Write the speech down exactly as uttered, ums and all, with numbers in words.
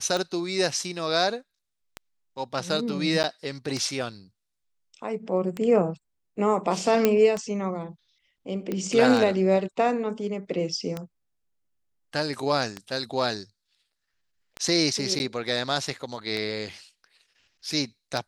¿Pasar tu vida sin hogar o pasar tu Mm. vida en prisión? Ay, por Dios. No, pasar mi vida sin hogar. En prisión la Claro, libertad no tiene precio. tal cual, tal cual. Sí, sí, sí, Sí, porque además es como que, sí, estás